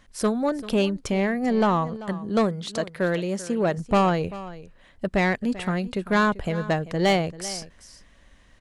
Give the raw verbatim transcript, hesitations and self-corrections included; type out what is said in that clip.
Someone came tearing along and lunged at Curly as he went by, apparently trying to grab him about the legs.